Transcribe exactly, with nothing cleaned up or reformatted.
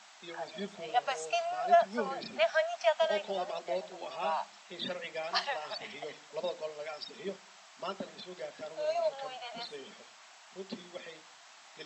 やっぱりスキンがそのね半日開かないとダメみたいなのがin sharcigan la ansixiyo labada gol laga ansixiyo maanta la isugu gaartaan oo muhiim ah runtii waxay